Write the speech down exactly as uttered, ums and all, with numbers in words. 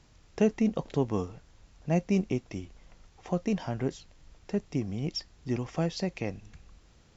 thirteen October nineteen eighty, fourteen hundred thirty minutes zero five second.